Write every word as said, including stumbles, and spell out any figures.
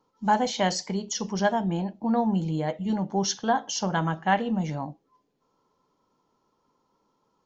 Va deixar escrit suposadament una homilia i un opuscle sobre Macari Major.